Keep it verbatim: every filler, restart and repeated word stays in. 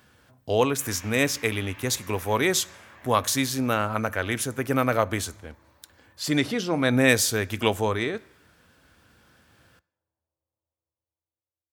Όλες τις νέες ελληνικές κυκλοφορίες που αξίζει να ανακαλύψετε και να αναγαπήσετε. Συνεχίζω με νέες κυκλοφορίες.